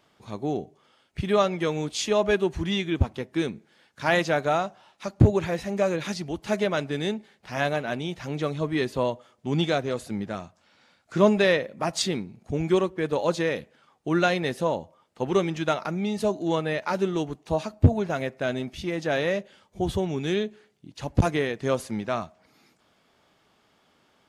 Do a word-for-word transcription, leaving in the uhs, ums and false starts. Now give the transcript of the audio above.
하고 필요한 경우 취업에도 불이익을 받게끔 가해자가 학폭을 할 생각을 하지 못하게 만드는 다양한 안이 당정협의회에서 논의가 되었습니다. 그런데 마침 공교롭게도 어제 온라인에서 더불어민주당 안민석 의원의 아들로부터 학폭을 당했다는 피해자의 호소문을 접하게 되었습니다.